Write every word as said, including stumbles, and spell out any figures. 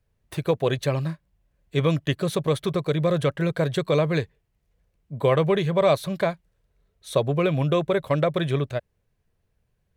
ଆର୍ଥିକ ପରିଚାଳନା ଏବଂ ଟିକସ ପ୍ରସ୍ତୁତ କରିବାର ଜଟିଳ କାର୍ଯ୍ୟ କଲାବେଳେ ଗଡ଼ବଡ଼ି ହେବାର ଆଶଙ୍କା ସବୁବେଳେ ମୁଣ୍ଡ ଉପରେ ଖଣ୍ଡା ପରି ଝୁଲୁଥାଏ।